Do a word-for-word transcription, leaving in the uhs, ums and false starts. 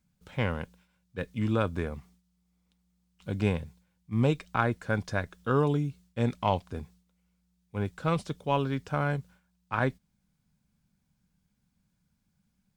parent that you love them. Again, make eye contact early and often. When it comes to quality time, eye